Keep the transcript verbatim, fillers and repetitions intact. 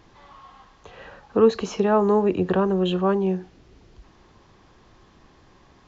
русский сериал новый игра на выживание